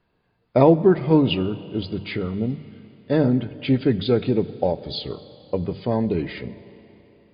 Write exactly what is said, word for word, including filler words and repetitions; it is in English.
Albert Hoser is the Chairman and Chief Executive Officer of the Foundation.